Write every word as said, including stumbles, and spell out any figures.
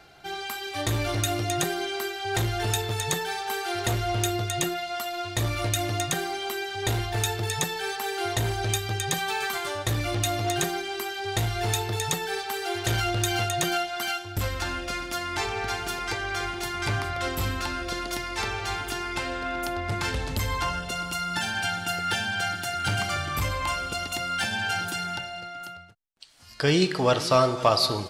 कैक वर्षांपासून